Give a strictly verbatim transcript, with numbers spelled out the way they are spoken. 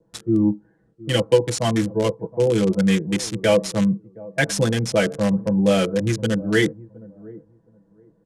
who, you know, focus on these broad portfolios, and they, they seek out some excellent insight from from Lev, and he's been a great